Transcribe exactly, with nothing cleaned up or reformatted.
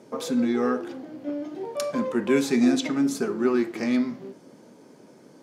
in New York and producing instruments that really came